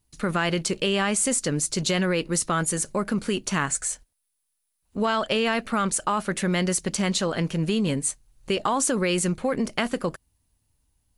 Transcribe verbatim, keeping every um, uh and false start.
provided to A I systems to generate responses or complete tasks. While A I prompts offer tremendous potential and convenience, they also raise important ethical